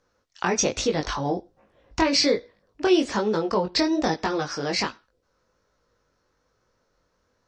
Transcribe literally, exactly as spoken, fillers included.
而且剃了头，但是未曾能够真的当了和尚。